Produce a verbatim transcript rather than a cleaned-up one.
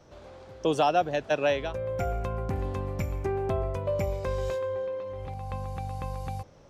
तो ज़्यादा बेहतर रहेगा।